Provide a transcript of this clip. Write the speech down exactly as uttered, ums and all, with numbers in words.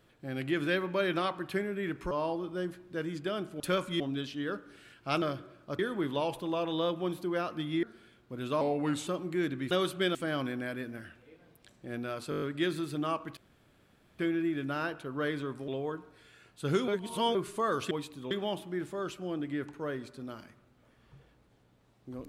And it gives everybody an opportunity to pray all that they've that he's done for them. Tough year for them this year. I know here we've lost a lot of loved ones throughout the year, but there's always something good to be. I know it's been found in that, isn't there? And uh, so it gives us an opportunity tonight to raise our voice, Lord. So who wants to go first? Who wants to be the first one to give praise tonight?